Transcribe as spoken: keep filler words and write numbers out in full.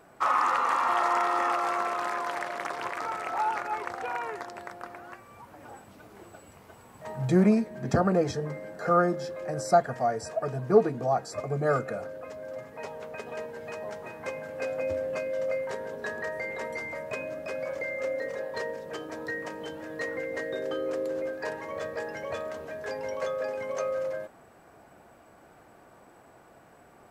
Duty, determination, courage, and sacrifice are the building blocks of America.